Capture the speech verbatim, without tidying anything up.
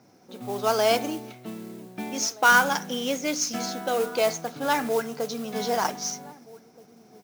de Pouso Alegre, Espala e Exercício da Orquestra Filarmônica de Minas Gerais.